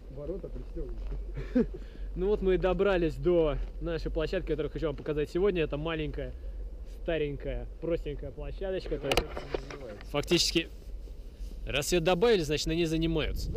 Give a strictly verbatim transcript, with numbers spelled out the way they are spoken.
Ворота пристегнуты. Ну вот мы и добрались до нашей площадки, которую хочу вам показать сегодня. Это маленькая, старенькая, простенькая площадочка. То есть фактически, раз ее добавили, значит на ней занимаются.